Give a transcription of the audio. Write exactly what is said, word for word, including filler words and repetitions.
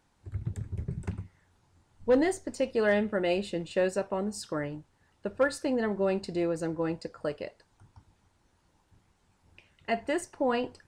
When this particular information shows up on the screen, the first thing that I'm going to do is I'm going to click it. At this point,